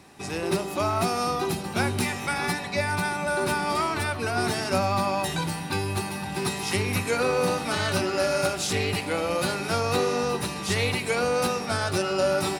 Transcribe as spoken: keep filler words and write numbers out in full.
In the fall, I can't find a gal I love, I won't have none at all. Shady Grove, my little love, Shady Grove, I know. Shady Grove, my little love.